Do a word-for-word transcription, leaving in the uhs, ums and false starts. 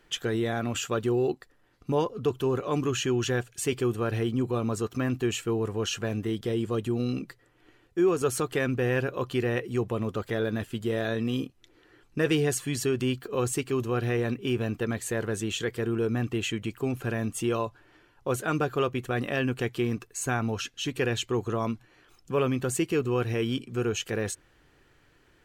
Cskai János vagyok. Ma dr. Ambrus József székelyudvarhelyi nyugalmazott mentősfőorvos vendégei vagyunk. Ő az a szakember, akire jobban oda kellene figyelni. Nevéhez fűződik a Székelyudvarhelyen évente megszervezésre kerülő mentésügyi konferencia, az Ambák Alapítvány elnökeként számos sikeres program, valamint a Székelyudvarhelyi Vöröskereszt